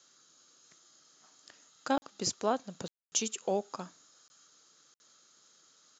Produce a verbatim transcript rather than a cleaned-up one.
как бесплатно подключить окко